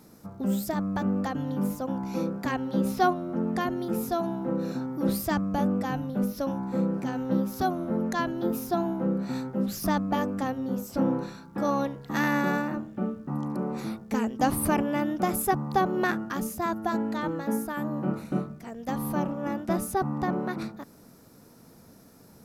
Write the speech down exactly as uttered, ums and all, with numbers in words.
Usaba camisón, camisón, camisón. Usaba camisón, camisón, camisón. Usaba camisón con A. Kanda Fernanda Septama asaba kamasan. Kanda Fernanda Septama